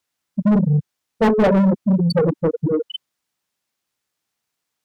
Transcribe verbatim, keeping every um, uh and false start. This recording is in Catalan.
Déu clarament és misericordós.